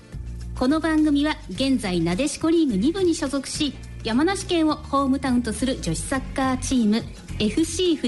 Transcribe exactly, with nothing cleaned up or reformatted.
この番組は現在なでしこリーグに部に所属し、山梨県をホームタウンとする女子サッカーチーム エフシー